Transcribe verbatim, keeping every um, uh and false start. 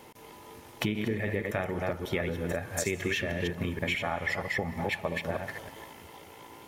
Kék kőhegyek tárultak ki a jégbe, cédrus erdők, népes városok, pompás paloták.